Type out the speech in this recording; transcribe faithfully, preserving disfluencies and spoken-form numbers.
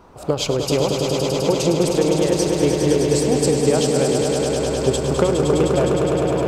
нашего тела очень быстро меняется, где ресницы, где аж границы. То есть буквально моментально.